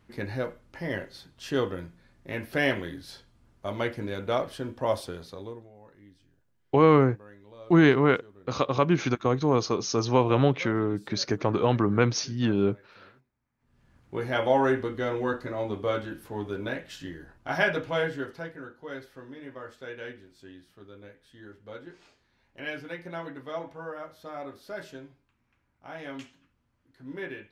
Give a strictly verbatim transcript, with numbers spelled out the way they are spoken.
can help parents, children, and families by making the adoption process a little more easier. Ouais, ouais, ouais. Bring love to Oui, our ouais. children Ra- Rabbi, je suis d'accord avec toi. Ça, ça se voit vraiment que, que c'est quelqu'un de humble, même si. euh, We have already begun working on the budget for the next year. I had the pleasure of taking requests from many of our state agencies for the next year's budget. And as an economic developer outside of session, I am committed